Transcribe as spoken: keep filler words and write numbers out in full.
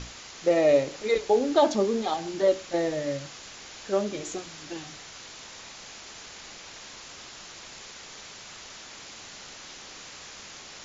네, 그게 뭔가 적응이 안 돼, 네, 그런 게 있었는데,